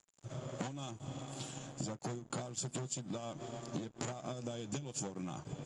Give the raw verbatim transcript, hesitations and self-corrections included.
Ona za koju, kao što se to da je, pra, da je delotvorna,